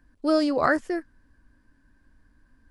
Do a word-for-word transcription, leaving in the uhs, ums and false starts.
Will you, Arthur?"